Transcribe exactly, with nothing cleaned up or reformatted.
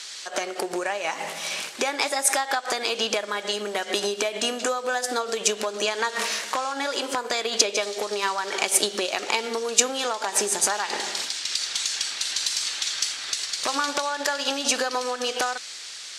Kabupaten Kuburaya, dan S S K Kapten Edi Darmadi mendampingi Dadim dua belas nol tujuh Pontianak Kolonel Infanteri Jajang Kurniawan S I P M M mengunjungi lokasi sasaran. Pemantauan kali ini juga memonitor